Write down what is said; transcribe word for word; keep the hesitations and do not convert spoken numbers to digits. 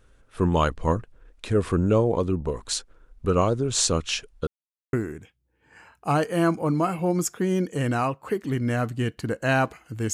For my part, care for no other books, but either such as I am on my home screen, and I'll quickly navigate to the app. This